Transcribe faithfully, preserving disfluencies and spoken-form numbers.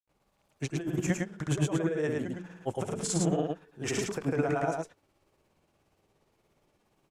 Je l'ai vécu, plusieurs gens l'avaient vécu. En fait, souvent, les choses prennent de la place.